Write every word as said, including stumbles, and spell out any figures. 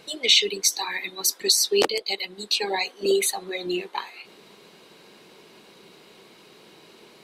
seen the shooting star and was persuaded that a meteorite lay somewhere nearby.